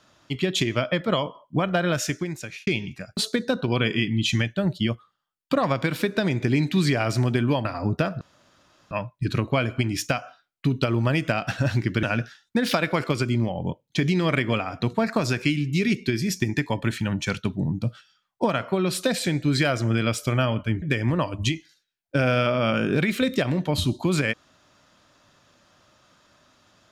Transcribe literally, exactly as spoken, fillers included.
mi piaceva è però guardare la sequenza scenica. Lo spettatore, e mi ci metto anch'io, prova perfettamente l'entusiasmo dell'uomo nauta, no? Dietro il quale quindi sta tutta l'umanità, anche penale, nel fare qualcosa di nuovo, cioè di non regolato, qualcosa che il diritto esistente copre fino a un certo punto. Ora, con lo stesso entusiasmo dell'astronauta in Demon oggi, eh, riflettiamo un po' su cos'è